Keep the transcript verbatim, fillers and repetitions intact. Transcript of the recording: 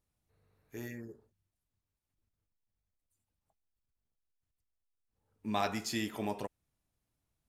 E- ma dici come ho trovato?